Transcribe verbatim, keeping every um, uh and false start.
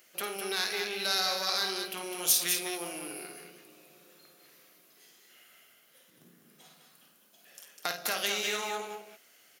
إلا وأنتم مسلمون. التغيير